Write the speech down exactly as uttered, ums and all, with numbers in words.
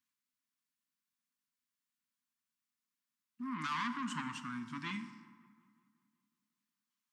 হুম, আমার কোনো সমস্যা নেই। যদি